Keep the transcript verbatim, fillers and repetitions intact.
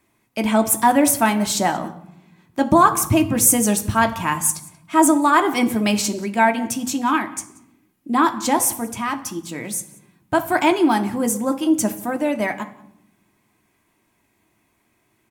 It helps others find the show. The Blocks, Paper, Scissors podcast has a lot of information regarding teaching art, not just for T A B teachers, but for anyone who is looking to further their